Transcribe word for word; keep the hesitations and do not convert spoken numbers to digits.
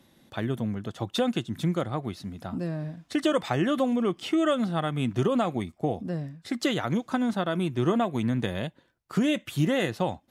반려동물도 적지 않게 지금 증가를 하고 있습니다. 네. 실제로 반려동물을 키우려는 사람이 늘어나고 있고 네. 실제 양육하는 사람이 늘어나고 있는데 그에 비례해서